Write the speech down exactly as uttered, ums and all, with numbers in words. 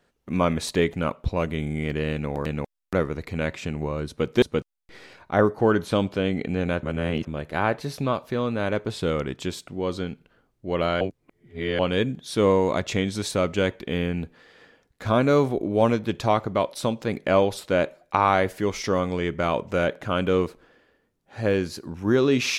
my mistake not plugging it in or in or whatever the connection was. But this, but I recorded something and then at my night, I'm like, I just not feeling that episode. It just wasn't what I wanted. So I changed the subject and kind of wanted to talk about something else that I feel strongly about that kind of has really